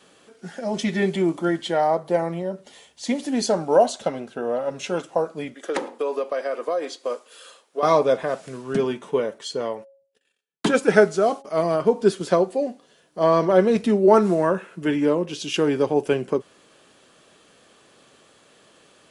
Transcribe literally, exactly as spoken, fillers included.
L G didn't do a great job down here. Seems to be some rust coming through. I'm sure it's partly because of the buildup I had of ice, but wow, that happened really quick. So just a heads up. I uh, hope this was helpful. Um, I may do one more video just to show you the whole thing. Put